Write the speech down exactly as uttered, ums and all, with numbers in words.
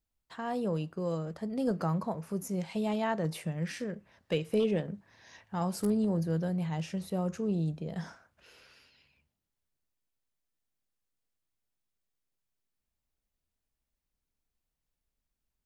它有一个，它那个港口附近黑压压的全是北非人，然后所以我觉得你还是需要注意一点。